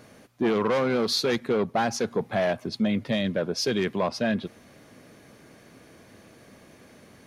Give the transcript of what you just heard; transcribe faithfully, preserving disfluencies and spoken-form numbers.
The Arroyo Seco bicycle path is maintained by the City of Los Angeles.